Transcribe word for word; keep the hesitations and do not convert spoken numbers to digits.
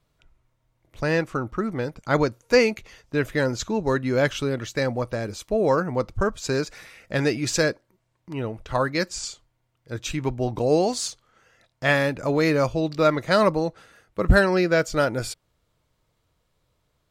Plan for improvement. I would think that if you're on the school board, you actually understand what that is for and what the purpose is, and that you set, you know, targets, achievable goals, and a way to hold them accountable. But apparently that's not necessary.